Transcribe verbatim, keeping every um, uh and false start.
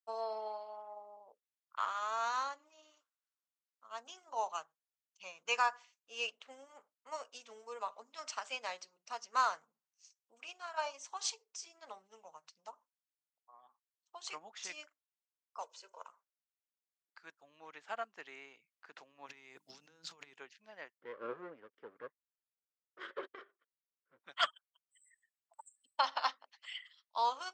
어 아니 아닌 것 같아. 내가 이게 동물 이 동물을 막 엄청 자세히는 알지 못하지만 우리나라에 서식지는 없는 것 같은다? 아. 그럼 혹시 서식지가 없을 거야. 그 동물이 사람들이 그 동물이 우는 소리를 흉내낼 때 "으흥." 이렇게 울어? 어흥